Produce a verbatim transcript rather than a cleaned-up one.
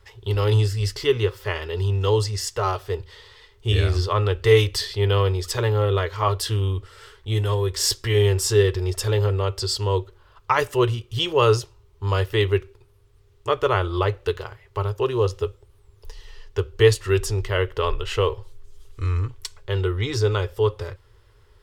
you know, and he's he's clearly a fan and he knows his stuff, and he's yeah. on a date, you know, and he's telling her like how to, you know, experience it, and he's telling her not to smoke. I thought he, he was my favorite. Not that I liked the guy, but I thought he was the the best written character on the show. Mm-hmm. And the reason I thought that